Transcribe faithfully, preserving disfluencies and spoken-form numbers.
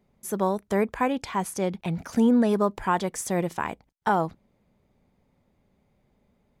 third-party tested, and clean label project certified. Oh,